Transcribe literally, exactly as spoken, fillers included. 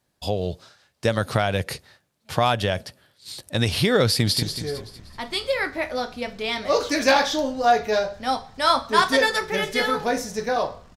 whole democratic project. And the hero seems to... I think they repair... Look, you have damage. Look, there's actual, like... Uh, no, no, not another pit of doom. There's different places to go.